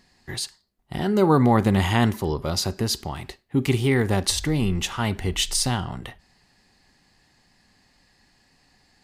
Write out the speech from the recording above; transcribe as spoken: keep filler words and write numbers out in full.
and there were more than a handful of us at this point who could hear that strange high-pitched sound.